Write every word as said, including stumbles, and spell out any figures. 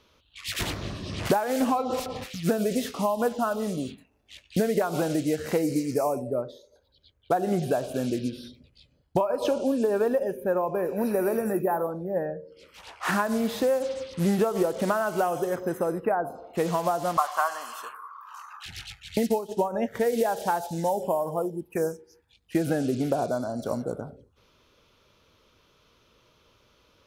در این حال زندگیش کامل تامین بود. نمیگم زندگی خیلی ایدئالی داشت، ولی میگذشت زندگیش. باعث شد اون لول اضطرابه، اون لول نگرانیه همیشه اینجا بیاد که من از لحاظ اقتصادی که از کیهان وضعم بدتر نمیشه. این پشتوانه خیلی از تصمیم‌ها و کارهایی بود که توی زندگیم بعداً انجام دادم.